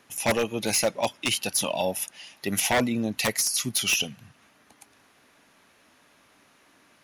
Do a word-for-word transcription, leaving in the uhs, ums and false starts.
fordere deshalb auch ich dazu auf, dem vorliegenden Text zuzustimmen.